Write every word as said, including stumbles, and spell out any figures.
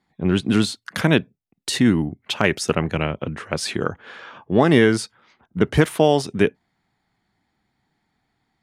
And there's there's kind of two types that I'm going to address here. One is the pitfalls that